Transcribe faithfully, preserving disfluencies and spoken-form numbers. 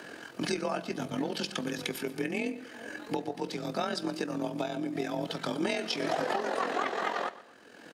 אמרתי לו, אל תדאג, אני לא רוצה שתקבל התקף לב בני, בוא בוא בוא תירגע, הזמנתי לנו ארבעה ימים ביערות הכרמל, שיהיה חתוך.